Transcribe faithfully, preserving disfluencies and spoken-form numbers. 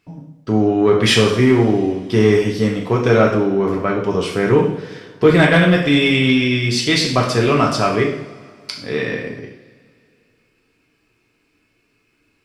του επεισοδίου και γενικότερα του ευρωπαϊκού ποδοσφαίρου, που έχει να κάνει με τη σχέση Μπαρτσελώνα-Τσάβη. Ε,